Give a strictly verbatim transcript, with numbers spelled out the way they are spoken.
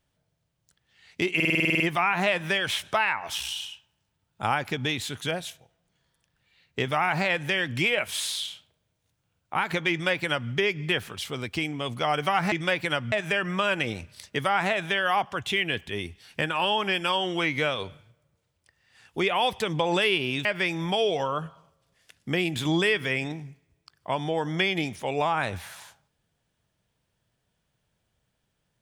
If I had their spouse, I could be successful. If I had their gifts, I could be making a big difference for the kingdom of God. If I had making a, had their money, if I had their opportunity, and on and on we go. We often believe having more means living a more meaningful life.